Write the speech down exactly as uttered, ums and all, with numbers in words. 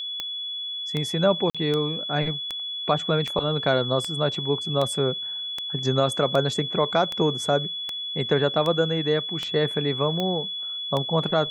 Sim, sim, não, porque eu, aí, particularmente falando, cara, nossos notebooks do nosso, de nosso trabalho, nós temos que trocar todos, sabe? Então eu já tava dando a ideia pro chefe ali, vamos, vamos contratar